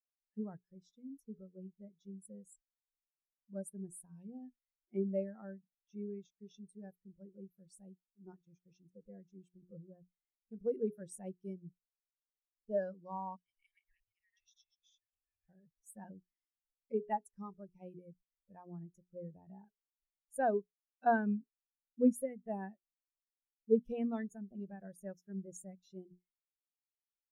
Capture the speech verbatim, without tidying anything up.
who are Christians, who believe that Jesus was the Messiah, and there are Jewish Christians who have completely forsaken, not Jewish Christians, but there are Jewish people who have completely forsaken the law. So it, that's complicated, but I wanted to clear that up. So um, we said that we can learn something about ourselves from this section.